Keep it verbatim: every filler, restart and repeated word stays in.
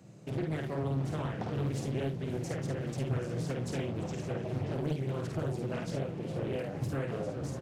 You've been there for a long time, and obviously the opening of Tech Seven in two thousand seventeen was just a, a really nice close to that tour, which, yeah, it's very nice.